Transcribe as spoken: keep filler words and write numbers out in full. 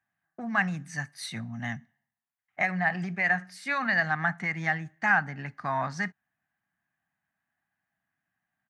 umanizzazione. È una liberazione dalla materialità delle cose